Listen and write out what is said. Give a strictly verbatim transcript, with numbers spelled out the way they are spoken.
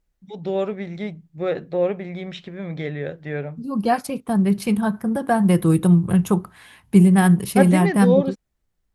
Bu doğru bilgi, bu doğru bilgiymiş gibi mi geliyor diyorum. Yok, gerçekten de Çin hakkında ben de duydum. Çok bilinen Ha değil mi? şeylerden Doğru. biri.